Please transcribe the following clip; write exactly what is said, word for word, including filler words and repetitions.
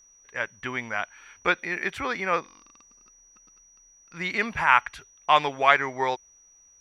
at doing that. But it's really, you know, the impact on the wider world.